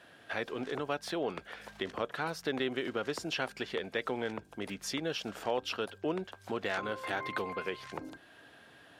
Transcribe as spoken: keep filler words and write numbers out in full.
und Innovation, dem Podcast, in dem wir über wissenschaftliche Entdeckungen, medizinischen Fortschritt und moderne Fertigung berichten.